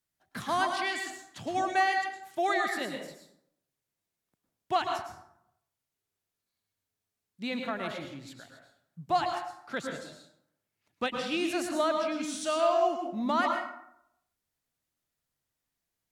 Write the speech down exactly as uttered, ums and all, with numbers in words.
conscious torment for your sins. But the incarnation of Jesus Christ. But Christmas. But Jesus loved you so much